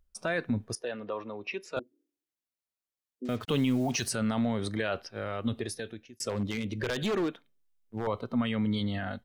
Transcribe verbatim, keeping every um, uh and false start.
ставит, мы постоянно должны учиться. Кто не учится, на мой взгляд, ну, перестает учиться, он деградирует. Вот, это мое мнение.